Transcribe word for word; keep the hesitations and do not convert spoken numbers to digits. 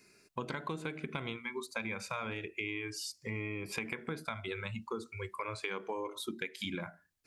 Otra cosa que también me gustaría saber es, eh, sé que pues también México es muy conocido por su tequila.